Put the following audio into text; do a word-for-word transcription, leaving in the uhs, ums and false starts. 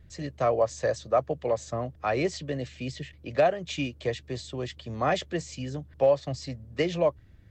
facilitar o acesso da população a esses benefícios e garantir que as pessoas que mais precisam possam se deslocar